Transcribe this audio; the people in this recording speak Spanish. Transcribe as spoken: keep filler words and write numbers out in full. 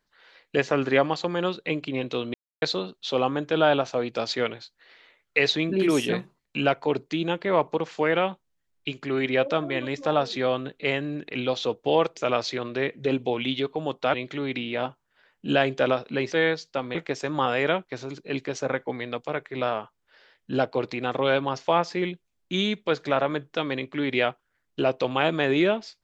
Le saldría más o menos en quinientos mil pesos solamente la de las habitaciones. Eso incluye Listo. la cortina que va por fuera, incluiría también la instalación en los soportes, instalación de, del bolillo como tal, incluiría la instalación, también que es en madera, que es el, el que se recomienda para que la, la cortina ruede más fácil y pues claramente también incluiría la toma de medidas